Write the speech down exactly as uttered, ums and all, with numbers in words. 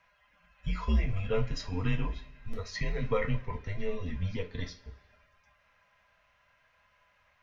Hijo de inmigrantes obreros, nació en el barrio porteño de Villa Crespo.